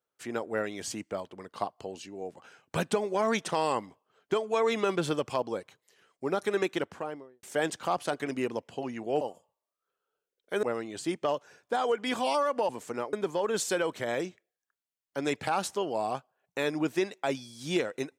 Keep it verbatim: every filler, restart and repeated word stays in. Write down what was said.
if you're not wearing your seatbelt when a cop pulls you over. But don't worry, Tom. Don't worry, members of the public. We're not going to make it a primary offense. Cops aren't going to be able to pull you over. And wearing your seatbelt, that would be horrible. For not. When the voters said okay, and they passed the law, and within a year, in